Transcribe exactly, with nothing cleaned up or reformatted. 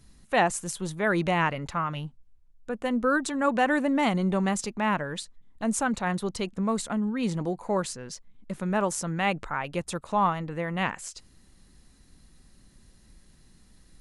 Fess, this was very bad in Tommy. But then birds are no better than men in domestic matters, and sometimes will take the most unreasonable courses if a meddlesome magpie gets her claw into their nest.